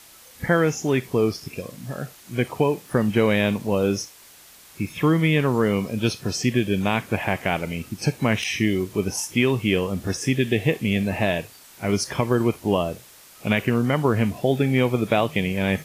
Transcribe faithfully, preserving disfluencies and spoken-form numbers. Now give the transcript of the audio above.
perilously close to killing her. The quote from Joanne was, "He threw me in a room and just proceeded to knock the heck out of me. He took my shoe with a steel heel and proceeded to hit me in the head. I was covered with blood. And I can remember him holding me over the balcony, and I